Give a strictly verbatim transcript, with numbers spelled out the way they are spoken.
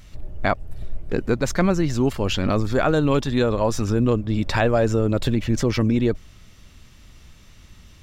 Ja, das kann man sich so vorstellen. Also für alle Leute, die da draußen sind und die teilweise natürlich viel Social Media